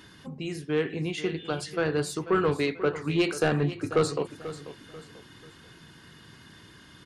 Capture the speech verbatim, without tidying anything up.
These were initially classified as supernovae but re-examined because of